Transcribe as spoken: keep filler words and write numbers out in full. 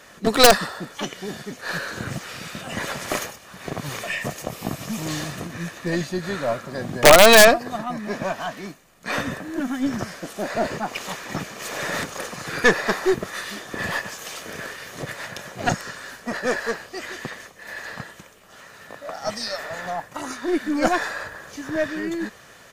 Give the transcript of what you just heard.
Bukla. Değişecek artık evde. Bana ne? Hadi ya Allah. Çizme bir.